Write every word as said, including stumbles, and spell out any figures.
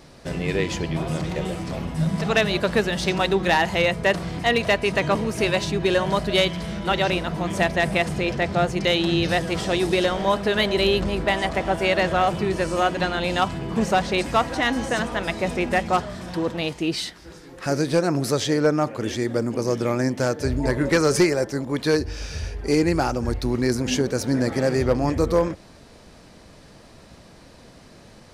Ennyire is, hogy ülnöm kellett volna. Akkor reméljük a közönség majd ugrál helyetted. Említettétek a húsz éves jubileumot, ugye egy nagy aréna koncerttel kezdtétek az idei évet és a jubileumot. Mennyire ég még bennetek azért ez a tűz, ez az adrenalina húszas év kapcsán, hiszen aztán megkezdtétek a turnét is. Hát, hogyha nem húszas év lenne, akkor is ég bennünk az adrenalin, tehát hogy nekünk ez az életünk, úgyhogy én imádom, hogy turnézünk, sőt, ezt mindenki nevében mondhatom.